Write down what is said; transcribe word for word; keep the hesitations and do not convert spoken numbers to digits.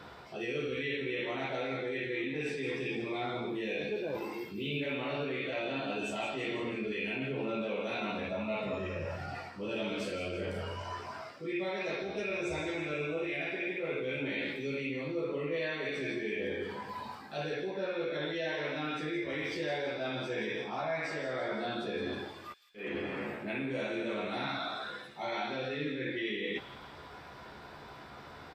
அது ஏதோ பெரிய பெரிய பணக்காரங்க பெரிய பெரிய இண்டஸ்ட்ரி வச்சிருக்கவங்களால முடியாது. நீங்கள் மனது வைத்தால் தான் அது சாத்தியப்படும் என்பதை நன்கு உணர்ந்தவர் தான் நம்ம தமிழ்நாட்டுடைய முதலமைச்சர் அவர்கள். குறிப்பாக இந்த கூட்டுறவு சங்கம் வரும்போது எனக்கு இருக்கிற ஒரு பெருமை, இது நீங்கள் வந்து ஒரு கொள்கையாக வச்சிருக்கிறீர்கள். அது கூட்டுறவு கல்வியாக இருந்தாலும் சரி, பயிற்சியாக இருந்தாலும் சரி, ஆராய்ச்சியாக இருந்தாலும் சரி, நன்கு அறிந்தவனா அந்த இன்றைக்கு